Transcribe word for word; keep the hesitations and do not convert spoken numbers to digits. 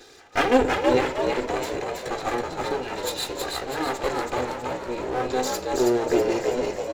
I know that we have to get to the